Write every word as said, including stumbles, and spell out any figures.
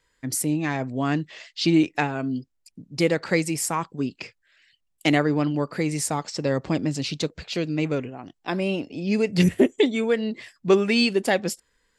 I'm seeing I have one. She um, did a crazy sock week and everyone wore crazy socks to their appointments and she took pictures and they voted on it. I mean, you would, you wouldn't believe the type of stuff